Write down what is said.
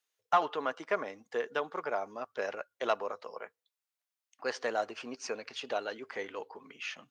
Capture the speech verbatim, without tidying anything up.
automaticamente da un programma per elaboratore. Questa è la definizione che ci dà la U K Law Commission.